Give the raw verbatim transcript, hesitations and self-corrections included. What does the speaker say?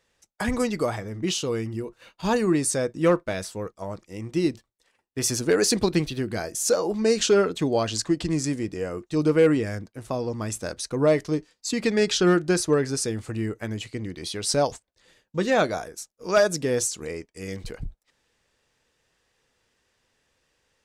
I'm going to go ahead and be showing you how you reset your password on Indeed. This is a very simple thing to do, guys, so make sure to watch this quick and easy video till the very end and follow my steps correctly so you can make sure this works the same for you and that you can do this yourself. But yeah, guys, let's get straight into it.